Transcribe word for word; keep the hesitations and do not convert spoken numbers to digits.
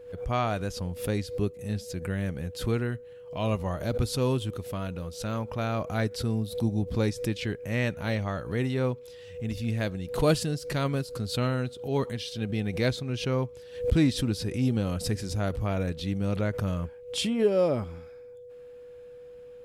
Pod. That's on Facebook, Instagram, and Twitter. All of our episodes you can find on SoundCloud, iTunes, Google Play, Stitcher, and iHeartRadio. And if you have any questions, comments, concerns, or interested in being a guest on the show, please shoot us an email at texas high pod at gmail dot com. Cheer.